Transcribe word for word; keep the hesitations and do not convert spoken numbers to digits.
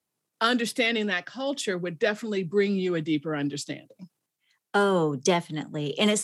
understanding that culture would definitely bring you a deeper understanding. Oh, definitely. And